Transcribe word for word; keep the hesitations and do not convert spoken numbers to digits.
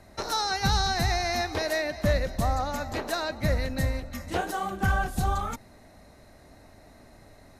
आया है मेरे ते भाग जागे ने जदों दा सो